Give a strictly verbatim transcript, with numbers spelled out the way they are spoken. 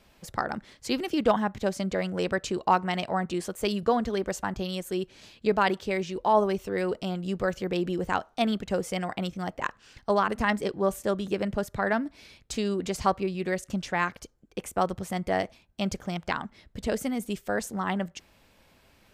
postpartum. So even if you don't have Pitocin during labor to augment it or induce, let's say you go into labor spontaneously, your body carries you all the way through and you birth your baby without any Pitocin or anything like that. A lot of times it will still be given postpartum to just help your uterus contract, expel the placenta, and to clamp down. Pitocin is the first line of